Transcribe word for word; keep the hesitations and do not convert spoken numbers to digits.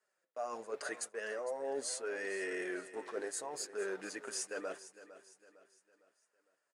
par votre expérience et vos connaissances de, des écosystèmes.